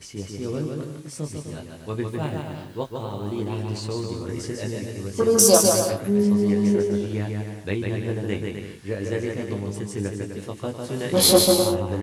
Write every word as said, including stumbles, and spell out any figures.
السياسية والاقتصادية، وبالفعل وقع ولي العهد السعودي والرئيس الأمريكي وسيلة الاقتصادية الاستراتيجية بين البلدين، جاء ذلك ضمن سلسلة اتفاقات ثنائية